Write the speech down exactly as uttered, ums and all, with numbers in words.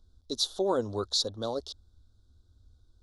"It's foreign work," said Melick.